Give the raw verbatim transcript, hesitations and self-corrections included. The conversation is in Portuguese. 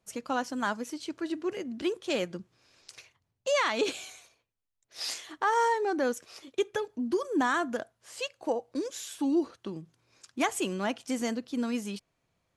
que colecionavam esse tipo de buri- brinquedo. E aí, ai meu Deus. Então, do nada, ficou um surto. E assim, não é que dizendo que não existe